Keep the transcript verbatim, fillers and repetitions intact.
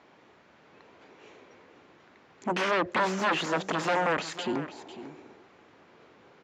Джой, пиздишь завтра заморский.